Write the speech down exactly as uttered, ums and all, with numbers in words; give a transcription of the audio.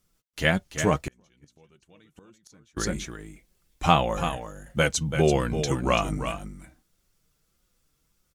Cat truck engines for the twenty-first century. Power, Power that's, that's born, born to run. To run.